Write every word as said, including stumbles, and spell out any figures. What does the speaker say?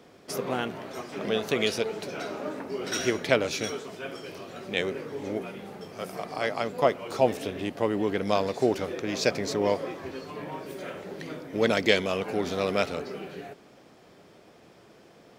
What's the plan? I mean, the thing is that he'll tell us, you know, I, I'm quite confident he probably will get a mile and a quarter because he's setting so well. When I go a mile and a quarter is another matter.